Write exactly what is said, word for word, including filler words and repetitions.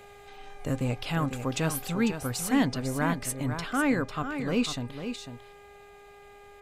Though they account for just three percent of Iraq's entire population,